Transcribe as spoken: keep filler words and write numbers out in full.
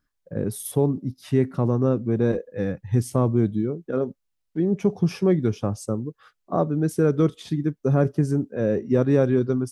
E, son ikiye kalana böyle e, hesabı ödüyor. Yani benim çok hoşuma gidiyor şahsen bu. Abi mesela dört kişi gidip de herkesin e, yarı yarıya ödemesi